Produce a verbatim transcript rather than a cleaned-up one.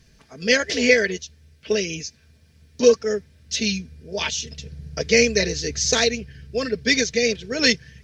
American Heritage plays Booker T. Washington, a game that is exciting, one of the biggest games really